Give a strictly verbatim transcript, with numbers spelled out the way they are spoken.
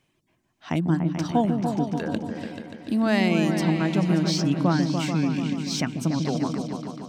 还蛮痛苦的，因为从来就没有习惯去想这么多嘛。